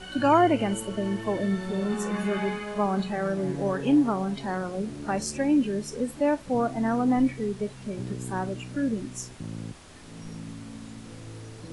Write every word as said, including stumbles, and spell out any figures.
To guard against the baneful influence exerted voluntarily or involuntarily by strangers is therefore an elementary dictate of savage prudence.